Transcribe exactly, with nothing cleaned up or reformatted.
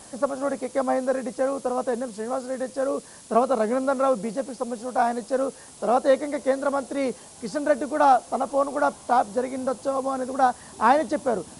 సంబంధించిన కేకే మహేందర్ రెడ్డి ఇచ్చారు, తర్వాత ఎన్ఎం శ్రీనివాసరెడ్డి ఇచ్చారు, తర్వాత రఘునందన్ రావు బీజేపీకి సంబంధించిన ఆయన ఇచ్చారు, తర్వాత ఏకంగా కేంద్ర మంత్రి కిషన్ రెడ్డి కూడా తన ఫోన్ కూడా ట్యాప్ జరిగిందొచ్చామో అనేది కూడా ఆయన చెప్పారు.